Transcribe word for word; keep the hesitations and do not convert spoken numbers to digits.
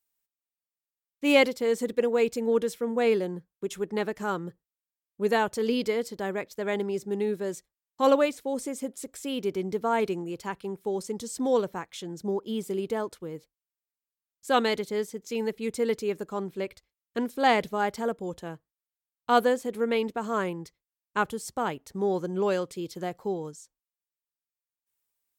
The editors had been awaiting orders from Wayland, which would never come. Without a leader to direct their enemies' manoeuvres, Holloway's forces had succeeded in dividing the attacking force into smaller factions more easily dealt with. Some editors had seen the futility of the conflict and fled via teleporter. Others had remained behind, out of spite more than loyalty to their cause.